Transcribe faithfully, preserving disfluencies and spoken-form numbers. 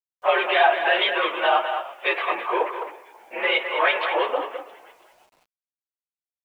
Olga Davidovna Petrenko, née Weintraub,